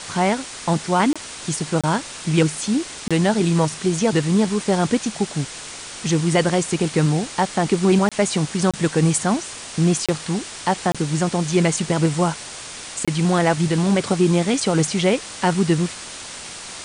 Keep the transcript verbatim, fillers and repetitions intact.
frère, Antoine, qui se fera, lui aussi, l'honneur et l'immense plaisir de venir vous faire un petit coucou. Je vous adresse ces quelques mots, afin que vous et moi fassions plus ample connaissance, mais surtout, afin que vous entendiez ma superbe voix. C'est du moins l'avis de mon maître vénéré sur le sujet, à vous de vous